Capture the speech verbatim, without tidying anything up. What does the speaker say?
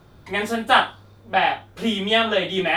งั้นฉันจัดแบบพรีเมียมเลยดีไหม